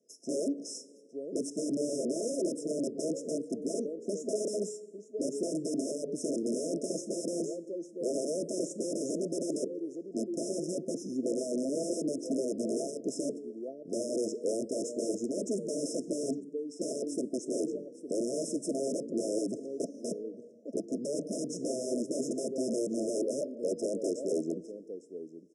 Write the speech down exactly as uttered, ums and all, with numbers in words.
Strengths? Let's get marijuana, let's run a bunch of together. Push riders, let's run the episode of the anti-riders, and the anti-riders, everybody that the powerful pushes you to run more, makes you know, do the opposite. That is anti-riders. You don't just basically facts and persuasion. Unless it's an audit load. The promote kids down, especially about doing it, you know, that's anti-riders.